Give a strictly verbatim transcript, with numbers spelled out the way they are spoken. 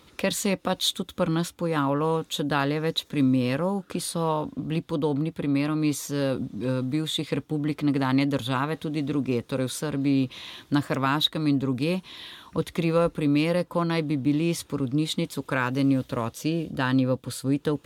ker se je pač tudi pri nas pojavilo čedalje več primerov, ki so bili podobni primerom iz bivših republik nekdanje države, tudi druge, torej v Srbiji, na Hrvaškem in druge, odkrivajo primere, ko naj bi bili iz porodnišnic ukradeni otroci, dani v posvojitev